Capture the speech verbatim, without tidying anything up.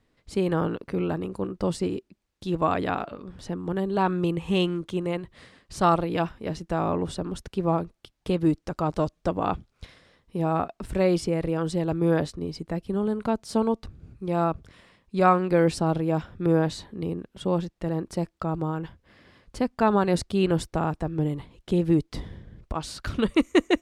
Siinä on kyllä niin kuin tosi kiva ja semmoinen lämmin henkinen sarja, ja sitä on ollut semmoista kivaa kevyttä katsottavaa. Ja Frasieri on siellä myös, niin sitäkin olen katsonut. Ja Younger-sarja myös, niin suosittelen tsekkaamaan, tsekkaamaan jos kiinnostaa tämmönen kevyt paska.